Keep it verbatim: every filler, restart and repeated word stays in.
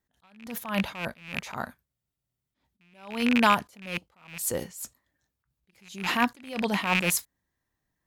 undefined heart in your chart. Knowing not to make promises. Because you have to be able to have this